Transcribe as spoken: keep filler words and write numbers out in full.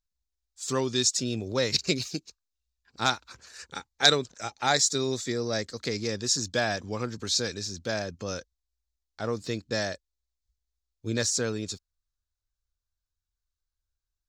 throw this team away. I, I I don't, I still feel like, okay, yeah, this is bad. one hundred percent this is bad, but I don't think that we necessarily need to